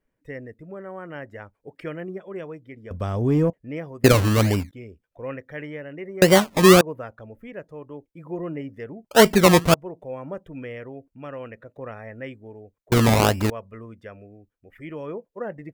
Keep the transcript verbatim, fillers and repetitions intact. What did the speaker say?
tene ti mwena wa nanja ukionania uria waingĩria mbaũ ĩyo nĩ ahũthĩra hinya mũingĩ. Kũroneka rĩera nĩ rĩega rĩa gũthaka mũbira tondu igũrũ nĩ itheru, otiga mũtambũrũko wa matu merũ maroneka kũraya na igũrũ kwĩna rangi wa blue jamu. Mũbira ũyũ ũrandirikania